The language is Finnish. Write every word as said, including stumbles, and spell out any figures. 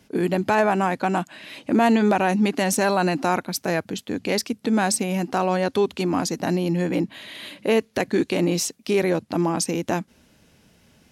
yhden päivän aikana. Ja mä en ymmärrä, että miten sellainen tarkastaja pystyy keskittymään siihen taloon ja tutkimaan sitä niin hyvin, että kykenisi kirjoittamaan siitä